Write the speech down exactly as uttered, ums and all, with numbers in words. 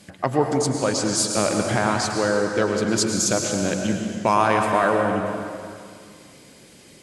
I've worked in some places uh, in the past where there was a misconception that you buy a firewall and you